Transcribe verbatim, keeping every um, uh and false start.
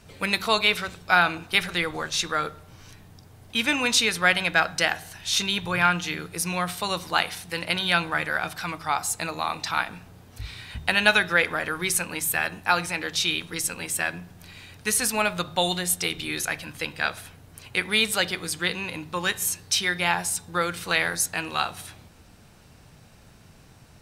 When Nicole gave her, um, gave her the award, she wrote, "Even when she is writing about death, Shani Boyanju is more full of life than any young writer I've come across in a long time." And another great writer recently said, Alexander Chee recently said, "This is one of the boldest debuts I can think of. It reads like it was written in bullets, tear gas, road flares, and love."